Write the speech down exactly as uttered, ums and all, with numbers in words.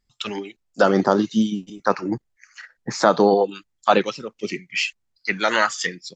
noi, da Mentality Tattoo, è stato fare cose troppo semplici, che là non ha senso.